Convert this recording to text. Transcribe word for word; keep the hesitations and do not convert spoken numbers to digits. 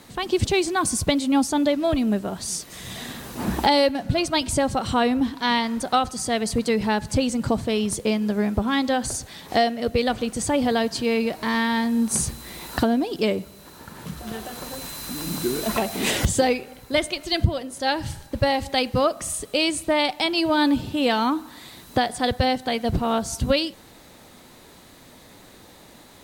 Thank you for choosing us and spending your Sunday morning with us. Um, please make yourself at home, and after service we do have teas and coffees in the room behind us. Um, it'll be lovely to say hello to you and come and meet you. Okay, so let's get to the important stuff, the birthday box. Is there anyone here that's had a birthday the past week?